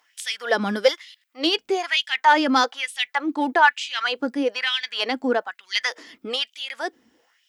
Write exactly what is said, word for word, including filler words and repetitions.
செய்துள்ள மனுவில் நீட் தேர்வை கட்டாயமாக்கிய சட்டம் கூட்டாட்சி அமைப்புக்கு எதிரானது என கூறப்பட்டுள்ளது. நீட் தேர்வு